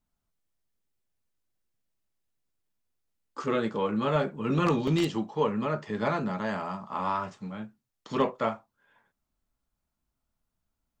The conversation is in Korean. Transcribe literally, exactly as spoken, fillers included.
그러니까 얼마나, 얼마나 운이 좋고 얼마나 대단한 나라야. 아, 정말 부럽다.